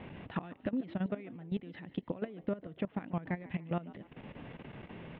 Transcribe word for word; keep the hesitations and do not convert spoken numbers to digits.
台。咁而上個月民意調查結果咧，亦都喺度觸發外界嘅評論嘅。